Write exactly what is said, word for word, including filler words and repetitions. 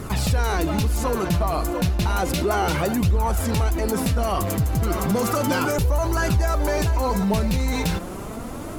I shine, you a solar car. Eyes blind, how you gonna see my inner star? Most of them, they're from like that, made of money.